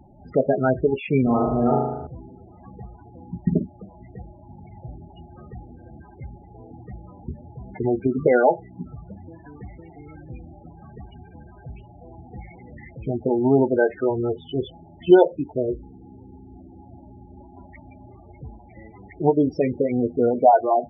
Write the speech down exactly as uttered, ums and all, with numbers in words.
It's got that nice little sheen on it now. And we'll do the barrel. I'm going to put a little bit extra on this, just, just because. We'll do the same thing with the guide rod.